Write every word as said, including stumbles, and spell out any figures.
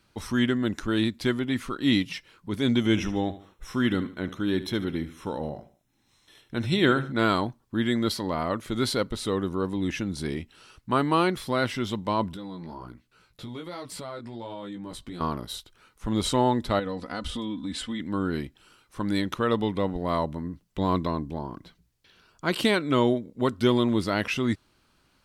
freedom and creativity for each, with individual freedom and creativity for all. And here, now, reading this aloud for this episode of Revolution Z, my mind flashes a Bob Dylan line. To live outside the law, you must be honest, from the song titled Absolutely Sweet Marie, from the incredible double album Blonde on Blonde. I can't know what Dylan was actually